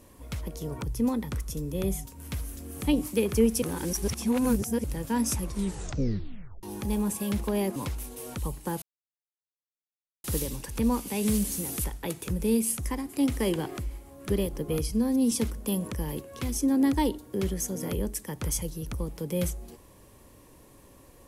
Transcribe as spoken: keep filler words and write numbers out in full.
履き心地も楽ちんです。はい、でじゅういちばん、基本のズタがシャギー、これも先行やもポップアップでもとても大人気になったアイテムです。カラー展開はグレーとベージュのに色展開、毛足の長いウール素材を使ったシャギーコートです。